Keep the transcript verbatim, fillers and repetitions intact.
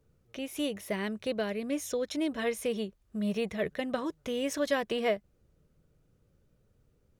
किसी एग्ज़ाम के बारे में सोचने भर से ही मेरी धड़कन बहुत तेज हो जाती है।